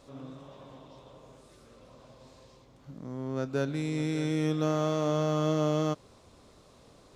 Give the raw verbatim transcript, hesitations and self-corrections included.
ودليلا